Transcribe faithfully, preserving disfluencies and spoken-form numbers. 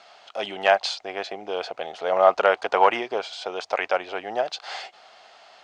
allunyats, diguéssim, de la península. Hi ha una altra categoria, que és la dels territoris allunyats,